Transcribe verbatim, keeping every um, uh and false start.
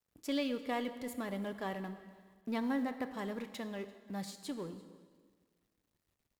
ചില യൂക്കാലിപ്റ്റസ് മരങ്ങൾ കാരണം ഞങ്ങൾ നട്ട ഫലവൃക്ഷങ്ങൾ നശിച്ചുപോയി.